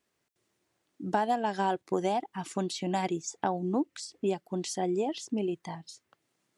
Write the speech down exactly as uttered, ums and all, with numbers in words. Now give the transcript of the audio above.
Va delegar el poder a funcionaris eunucs i a consellers militars.